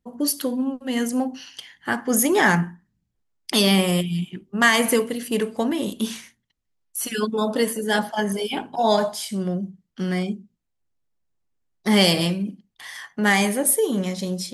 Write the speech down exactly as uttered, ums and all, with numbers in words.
eu costumo mesmo a cozinhar. É, mas eu prefiro comer. Se eu não precisar fazer, ótimo, né? É, mas assim, a gente